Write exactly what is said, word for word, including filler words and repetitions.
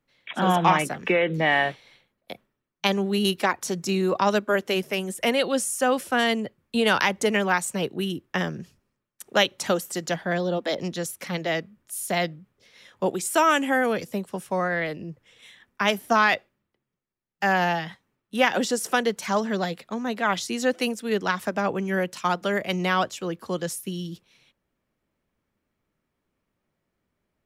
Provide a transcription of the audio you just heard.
So it was oh my awesome. goodness. And we got to do all the birthday things. And it was so fun. You know, at dinner last night, we um, like toasted to her a little bit and just kind of said what we saw in her, what we're thankful for. And I thought, uh, yeah, it was just fun to tell her like, oh my gosh, these are things we would laugh about when you're a toddler. And now it's really cool to see